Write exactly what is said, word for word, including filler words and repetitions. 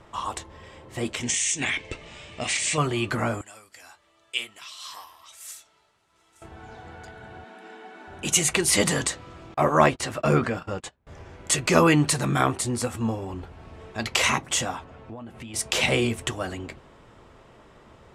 Odd, they can snap a fully grown ogre in half. It is considered a rite of ogrehood to go into the Mountains of Morn and capture one of these cave-dwelling